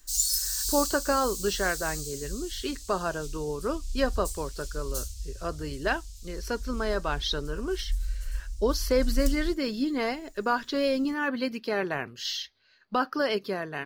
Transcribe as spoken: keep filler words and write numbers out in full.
Portakal dışarıdan gelirmiş. İlkbahara doğru Yafa portakalı adıyla satılmaya başlanırmış. O sebzeleri de yine bahçeye enginar bile dikerlermiş. Bakla ekerler.